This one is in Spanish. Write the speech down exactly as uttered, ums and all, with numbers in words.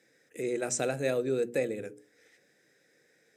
eh, las salas de audio de Telegram.